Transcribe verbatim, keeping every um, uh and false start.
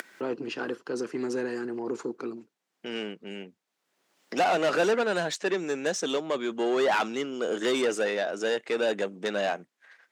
رايت مش عارف كذا في مزارع يعني معروفه والكلام ده. امم امم لا انا غالبا انا هشتري من الناس اللي هم بيبقوا ايه عاملين غيه زي زي كده جنبنا يعني